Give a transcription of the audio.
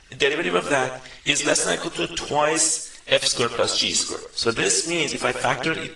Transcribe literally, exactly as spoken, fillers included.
The derivative of that is less than or equal to twice f squared plus g squared. So this means if I factor it